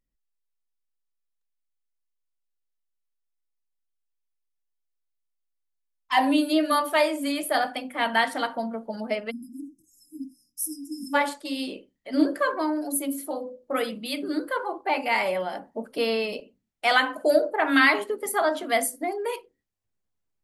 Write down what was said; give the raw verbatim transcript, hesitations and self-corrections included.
A minha irmã faz isso, ela tem cadastro, ela compra como revenda. Eu acho que nunca vão, se for proibido, nunca vão pegar ela, porque ela compra mais do que se ela tivesse vendendo.